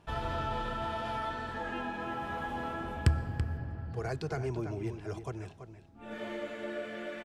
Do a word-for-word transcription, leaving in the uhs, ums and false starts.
Por alto también voy muy bien, a los córneres.